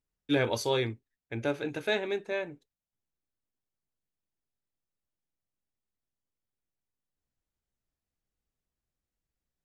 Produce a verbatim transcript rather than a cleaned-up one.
اللي هيبقى صايم. انت انت فاهم انت يعني.